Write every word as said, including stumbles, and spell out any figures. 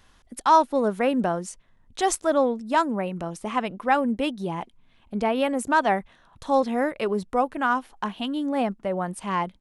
It's all full of rainbows, just little young rainbows that haven't grown big yet, and Diana's mother told her it was broken off a hanging lamp they once had.